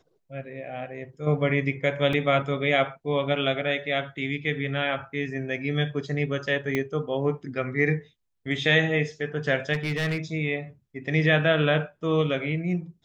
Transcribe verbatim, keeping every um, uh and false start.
अरे यार, ये तो बड़ी दिक्कत वाली बात हो गई। आपको अगर लग रहा है कि आप टीवी के बिना आपकी जिंदगी में कुछ नहीं बचा है, तो ये तो बहुत गंभीर विषय है। इस पे तो चर्चा की जानी चाहिए। इतनी ज्यादा लत तो लगी नहीं